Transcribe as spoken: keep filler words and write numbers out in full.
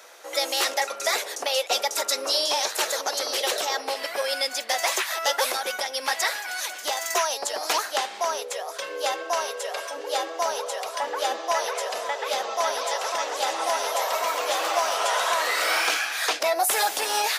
때문에 달복다 매일 애가 터졌니 어쩜 이렇게 못 믿고 있는지 베베 이건 너리 강이 맞아 예뻐해줘 예뻐해줘 예뻐해줘 예뻐해줘 예뻐해줘 예뻐해줘 예뻐해줘 예뻐해줘 내 모습이